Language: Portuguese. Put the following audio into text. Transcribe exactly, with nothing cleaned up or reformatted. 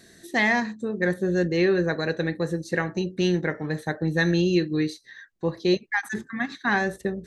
Certo, graças a Deus. Agora eu também consigo tirar um tempinho para conversar com os amigos, porque em casa fica mais fácil.